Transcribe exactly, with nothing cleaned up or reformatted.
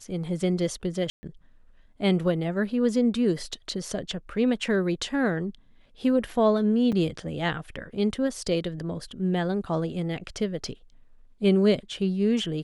in his indisposition, and whenever he was induced to such a premature return, he would fall immediately after into a state of the most melancholy inactivity, in which he usually